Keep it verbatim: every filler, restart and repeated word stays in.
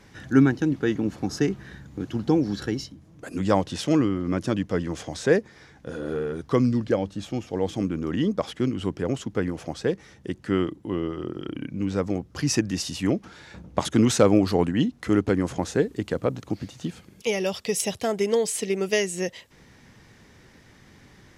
Le maintien du pavillon français, euh, tout le temps où vous serez ici. Bah, nous garantissons le maintien du pavillon français, euh, comme nous le garantissons sur l'ensemble de nos lignes, parce que nous opérons sous pavillon français et que euh, nous avons pris cette décision parce que nous savons aujourd'hui que le pavillon français est capable d'être compétitif. Et alors que certains dénoncent les mauvaises